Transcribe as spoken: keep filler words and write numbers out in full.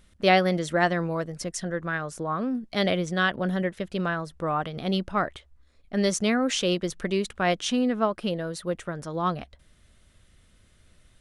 The island is rather more than six hundred miles long, and it is not one hundred fifty miles broad in any part, and this narrow shape is produced by a chain of volcanoes which runs along it.